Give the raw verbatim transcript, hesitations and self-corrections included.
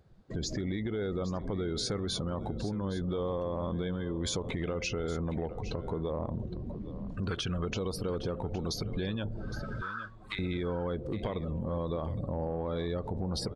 stil igre, da napadaju servisom jako puno i da, da imaju visoki igrače na bloku, tako da, da će nam večeras trebati jako puno strpljenja i ovaj, pardon, da, ovaj, jako puno strpljenja